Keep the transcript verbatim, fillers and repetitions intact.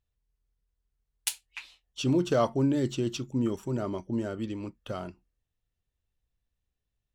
Kimu kya kuna eky'ekikumi ofuna amakumi abiri mu ttaano.